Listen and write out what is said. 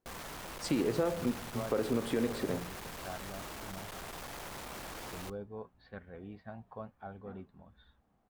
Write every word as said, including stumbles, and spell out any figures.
Sí, esa me parece una opción excelente. Carga, que luego se revisan con algoritmos.